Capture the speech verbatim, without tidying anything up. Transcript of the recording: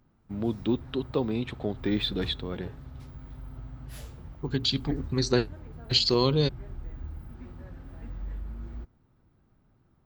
Mudou totalmente o contexto da história. Porque, tipo, o começo da história